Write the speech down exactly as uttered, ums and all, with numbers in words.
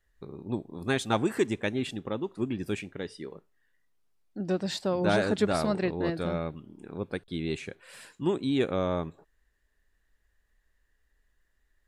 ну, знаешь, на выходе конечный продукт выглядит очень красиво. Да ты что, да, уже хочу да, посмотреть вот, на это. А, вот такие вещи. Ну и... А...